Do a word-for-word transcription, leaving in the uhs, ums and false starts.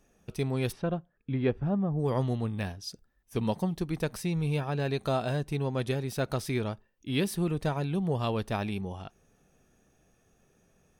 ميسرة ليفهمه عموم الناس، ثم قمت بتقسيمه على لقاءات ومجالس قصيرة يسهل تعلمها وتعليمها.